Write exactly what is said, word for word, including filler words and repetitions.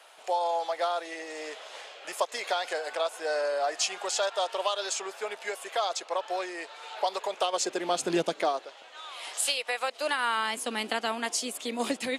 un po' magari di fatica anche grazie ai cinque set a trovare le soluzioni più efficaci, però poi quando contava siete rimaste lì attaccate. Sì, per fortuna insomma è entrata una Cischy molto